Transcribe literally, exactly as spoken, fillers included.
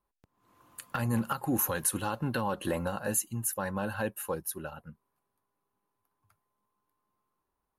Einen Akku vollzuladen dauert länger als ihn zweimal halb voll zu laden.